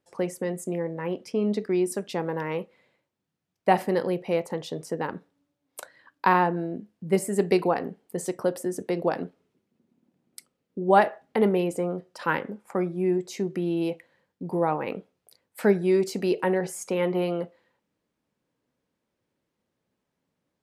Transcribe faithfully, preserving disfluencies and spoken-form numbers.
placements near nineteen degrees of Gemini, definitely pay attention to them. Um, this is a big one. This eclipse is a big one. What an amazing time for you to be growing, for you to be understanding